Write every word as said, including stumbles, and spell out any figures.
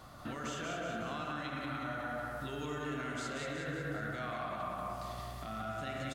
Worship and honoring our Lord and our Savior, our God. Uh, thank you